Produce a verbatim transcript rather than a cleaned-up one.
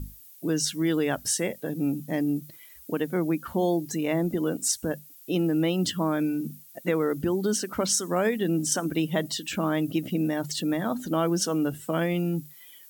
was really upset and, and whatever. We called the ambulance, but in the meantime, there were builders across the road and somebody had to try and give him mouth to mouth. And I was on the phone